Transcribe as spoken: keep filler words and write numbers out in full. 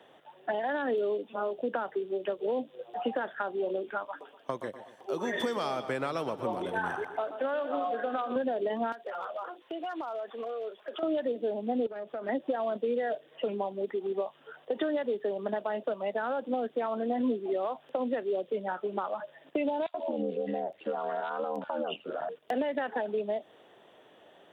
အဲအဲ့ဒါတွေကိုကုသပေးဖို့တော့ကိုအဓိကထားပြီးလုပ်တာပါဟုတ်ကဲ့အခုဖွင့်မှာဘယ်နာလောက်မှာဖွင့်မှာလဲခင်ဗျကျွန်တော်တို့ကျွန်တော်မျိုးနဲ့လမ်းငါးဆယ်ပါပါဒီကမှာတော့ကျွန်တော်တို့တချို့ရက်တွေဆိုရင်ညနေပိုင်းဆက်မယ်ဆရာဝန်ပေးတဲ့ချိန်မှမူတည်ပြီးပေါ့တချို့ရက်တွေဆိုရင်မနက်ပိုင်းဆက်မယ်ဒါတော့ကျွန်တော်တို့ဆရာဝန်နဲ့လည်းနှီးပြီးတော့ဆုံးဖြတ်ပြီးတော့ပြင်ညာပေးမှာပါဒီကတော့အခုဒီနေ့ဆရာဝန်အားလုံးဆောက်ရောက်ပြီအဲ့ဒါထိုင်ပြီးမယ်